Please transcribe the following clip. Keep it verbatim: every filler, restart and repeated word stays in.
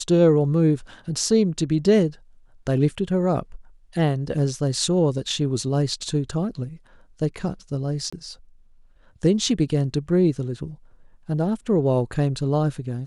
stir or move, and seemed to be dead. They lifted her up, and as they saw that she was laced too tightly, they cut the laces. Then she began to breathe a little, and after a while came to life again.